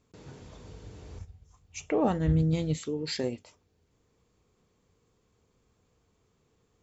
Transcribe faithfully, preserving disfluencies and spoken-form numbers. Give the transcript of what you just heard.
что она меня не слушает